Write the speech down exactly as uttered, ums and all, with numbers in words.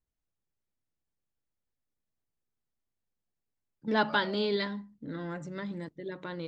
La panela, no más imagínate la panela.